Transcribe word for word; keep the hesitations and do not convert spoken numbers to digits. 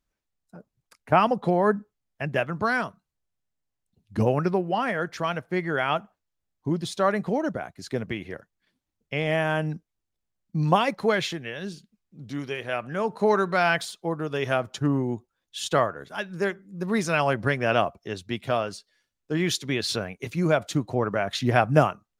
Kyle McCord and Devin Brown going to the wire trying to figure out who the starting quarterback is going to be here. And my question is, do they have no quarterbacks or do they have two starters? I, the reason I only bring that up is because there used to be a saying, if you have two quarterbacks, you have none.